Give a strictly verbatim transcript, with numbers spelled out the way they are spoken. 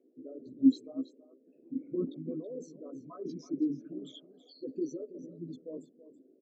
cidade do estado, quanto menor a cidade, mais receber imposto, para que exatamente eles possam